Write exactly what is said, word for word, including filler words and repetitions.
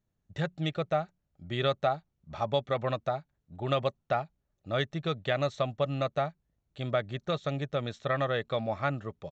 ଆଧ୍ୟାତ୍ମିକତା, ବୀରତା, ଭାବପ୍ରବଣତା, ଗୁଣବତ୍ତା, ନୈତିକ ଜ୍ଞାନ ସମ୍ପନ୍ନତା କିମ୍ବା ଗୀତ ସଙ୍ଗୀତ ମିଶ୍ରଣର ଏକ ମହାନ ରୂପ ।